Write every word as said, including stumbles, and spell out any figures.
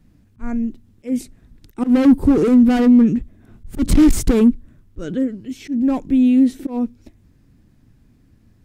and is a local environment for testing, but it should not be used for